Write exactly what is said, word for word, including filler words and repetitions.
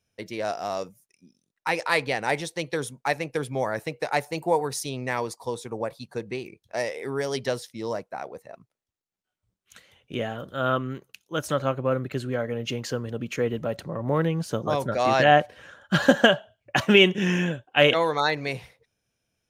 idea of, I, I again, I just think there's, I think there's more. I think that, I think what we're seeing now is closer to what he could be. Uh, it really does feel like that with him. Yeah. Um, let's not talk about him because we are going to jinx him and he'll be traded by tomorrow morning. So let's oh, not God. do that. I mean, I don't remind me.